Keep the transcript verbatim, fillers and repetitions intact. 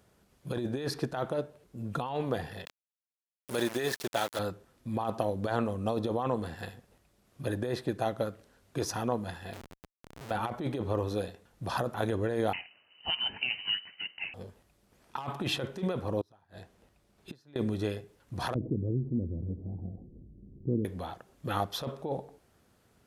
मेरी देश की ताकत गांव में है, मेरी देश की ताकत माताओं, बहनों, नौजवानों में है, मेरे देश की ताकत किसानों में है। मैं आप ही के भरोसे भारत आगे बढ़ेगा। आपकी शक्ति में भरोसा है, इसलिए मुझे भारत के भविष्य में भरोसा है। फिर एक बार मैं आप सबको